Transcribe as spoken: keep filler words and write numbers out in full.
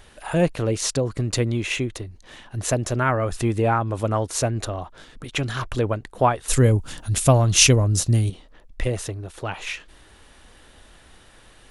Hercules still continued shooting, and sent an arrow through the arm of an old centaur, which unhappily went quite through and fell on Chiron's knee, piercing the flesh.